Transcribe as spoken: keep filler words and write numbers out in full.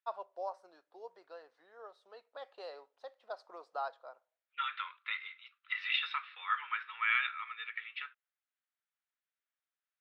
grava, posta no YouTube, ganha views, como é, como é que é? Eu sempre tive essa curiosidade, cara. Não, então, tem, existe essa forma, mas não é a maneira que a gente